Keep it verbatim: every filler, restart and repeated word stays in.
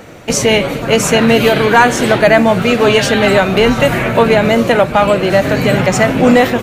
Ese, ese medio rural, si lo queremos vivo y ese medio ambiente, obviamente los pagos directos tienen que ser un eje